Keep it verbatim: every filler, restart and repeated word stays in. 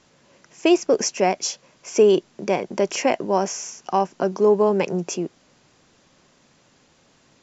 Facebook's stretch said that the threat was of A global magnitude